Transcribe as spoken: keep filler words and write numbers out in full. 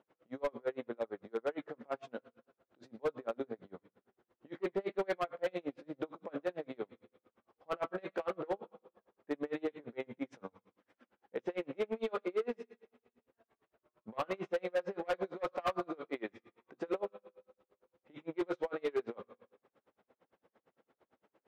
You are very beloved. You are very compassionate. ਤੁਸੀਂ ਬਹੁਤ ਦਿਆਲੂ ਹੈਗੇ ਹੋ. You can take away my pain. ਤੁਸੀਂ ਦੁੱਖ ਭੰਜਨ ਹੈਗੇ ਹੋ. ਹੁਣ ਆਪਣੇ ਕੰਨ ਲਓ ਤੇ ਮੇਰੀ ਇੱਕ ਬੇਨਤੀ ਸੁਣੋ. It's saying, give me your ears. Bani is saying, why because you have thousands of ears. So chalo, he can give us one ear as well.